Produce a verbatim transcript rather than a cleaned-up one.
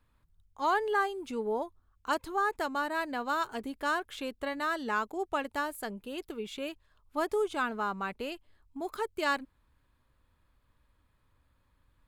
online જુઓ અથવા તમારા નવા અધિકારક્ષેત્રના લાગુ પડતા સંકેત વિશે વધુ જાણવા માટે મુખત્યારના